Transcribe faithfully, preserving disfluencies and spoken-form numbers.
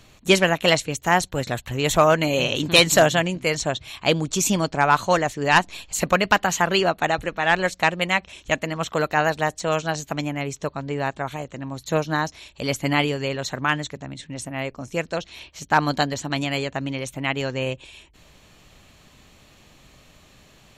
Y es verdad que las fiestas, pues los predios son eh, intensos, son intensos. Hay muchísimo trabajo, la ciudad se pone patas arriba para preparar los Carmenac. Ya tenemos colocadas las chosnas, esta mañana he visto cuando iba a trabajar, ya tenemos chosnas, el escenario de los hermanos, que también es un escenario de conciertos. Se está montando esta mañana ya también el escenario de...